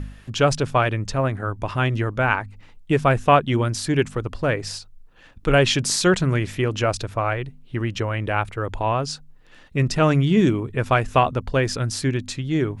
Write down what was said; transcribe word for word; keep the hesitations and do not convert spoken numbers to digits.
justified in telling her behind your back if I thought you unsuited for the place. But I should certainly feel justified, he rejoined after a pause, in telling you if I thought the place unsuited to you.